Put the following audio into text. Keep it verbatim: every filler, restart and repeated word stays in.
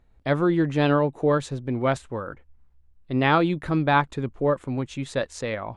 Ever your general course has been westward, and now you come back to the port from which you set sail.